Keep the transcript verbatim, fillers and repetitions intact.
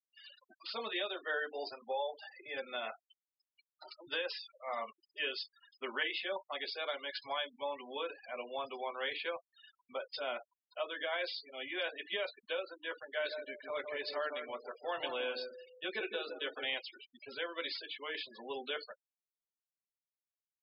Some of the other variables involved in uh, this um, is the ratio. Like I said, I mix my bone to wood at a one-to-one ratio. But uh, other guys, you know, you ask, if you ask a dozen different guys who do color case hardening what their formula is, you'll get a dozen different answers because everybody's situation is a little different.